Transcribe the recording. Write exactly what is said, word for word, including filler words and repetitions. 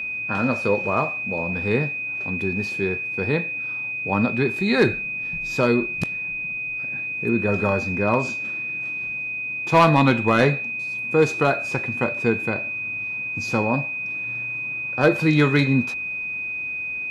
And I thought, well, while I'm here, I'm doing this for, for him, why not do it for you? So, here we go, guys and girls. Time-honoured way, first fret, second fret, third fret, and so on. Hopefully you're reading